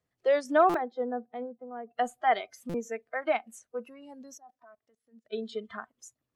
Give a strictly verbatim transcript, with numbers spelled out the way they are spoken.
There's no mention of anything like aesthetics, music, or dance, which we Hindus have practiced since ancient times.